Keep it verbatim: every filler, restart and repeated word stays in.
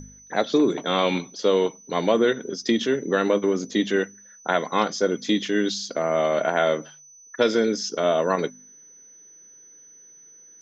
Absolutely. Um, so my mother is a teacher, grandmother was a teacher. I have an aunt set of teachers. Uh, I have cousins uh, around the